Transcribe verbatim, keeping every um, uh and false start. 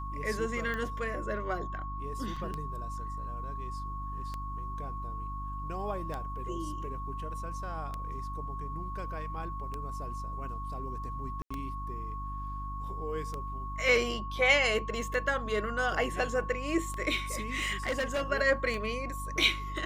Eso super, sí no nos puede hacer falta. Y es súper linda la salsa, la verdad que es, es me encanta a mí. No bailar, pero, sí. pero escuchar salsa es como que nunca cae mal poner una salsa. Bueno, salvo que estés muy triste o eso. ¿Y qué? Triste también uno. Hay salsa triste. Sí, sí, sí, hay salsa sí, para deprimirse.